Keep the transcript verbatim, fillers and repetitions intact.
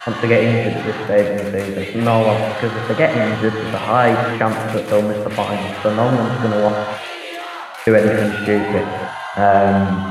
want to get injured at this stage in the season. No one, because if they get injured, there's a high chance that they'll miss the final. So no one's going to want to do anything stupid. Um,